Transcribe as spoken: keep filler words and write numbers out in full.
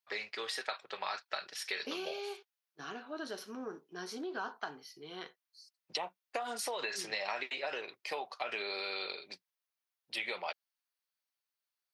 勉強してたこともあったんですけれども、えー、なるほど。じゃあもう馴染みがあったんですね。若干そうですね、うん、ありある教科ある授業もあり